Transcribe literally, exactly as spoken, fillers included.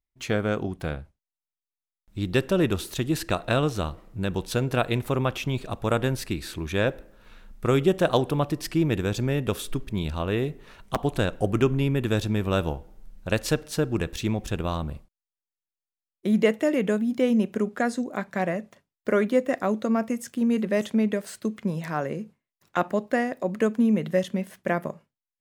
ČVUT. Jdete-li do střediska ELSA nebo Centra informačních a poradenských služeb, projděte automatickými dveřmi do vstupní haly a poté obdobnými dveřmi vlevo. Recepce bude přímo před vámi. Jdete-li do výdejny průkazů a karet, projděte automatickými dveřmi do vstupní haly a poté obdobnými dveřmi vpravo.